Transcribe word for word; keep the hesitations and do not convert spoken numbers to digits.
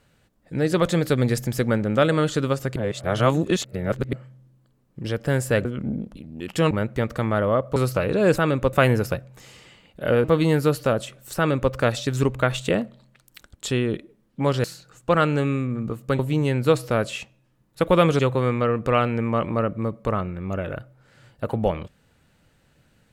No i zobaczymy, co będzie z tym segmentem. Dalej mam jeszcze do was takie że ten segment, czy segment Piątka Maroła pozostaje, że samym pod fajny zostaje. E, powinien zostać w samym podcaście, w Zróbkaście, czy może w porannym, w, powinien zostać, zakładamy, że działkowym porannym, mar, mar, porannym Marele, jako bonus.